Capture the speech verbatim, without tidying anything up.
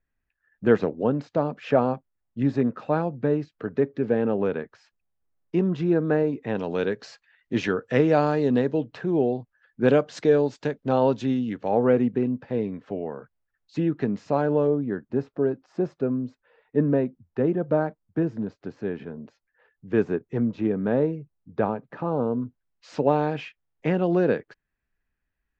There's a one-stop shop using cloud-based predictive analytics. M G M A Analytics is your A I-enabled tool that upscales technology you've already been paying for, so you can silo your disparate systems and make data-backed business decisions. Visit M G M A dot com slash analytics.